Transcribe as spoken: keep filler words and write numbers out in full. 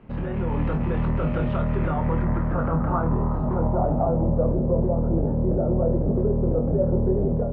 Und das Match, das dein Scheißgelaber, du bist verdammt peinlich. Ich könnte ein Album darüber machen, wie langweilig du bist, und das wäre weniger.